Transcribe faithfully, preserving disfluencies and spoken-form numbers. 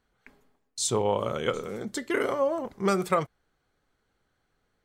Så jag tycker, ja, men fram